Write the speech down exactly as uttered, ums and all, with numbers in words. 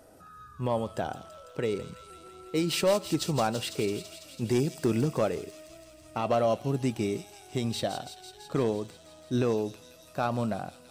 মমতা, প্রেম এই সব কিছু মানুষকে দেবতুল্য করে। আবার অপরদিকে হিংসা, ক্রোধ, লোভ, কামনা,